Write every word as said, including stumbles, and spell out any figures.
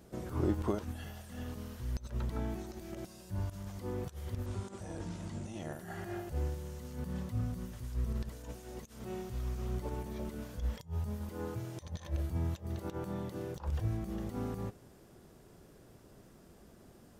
we put that in there.